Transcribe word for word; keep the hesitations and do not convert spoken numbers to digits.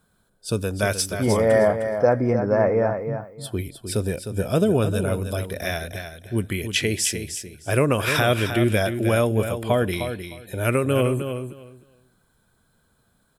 So then that's so then the yeah, yeah, that'd be into that, yeah, yeah. Sweet. Sweet. So the so the, the other one that I would like to add, add would be a would chase scene. I don't know I don't how know to how do that, do that well with well a party, with a party. And I don't know, I don't know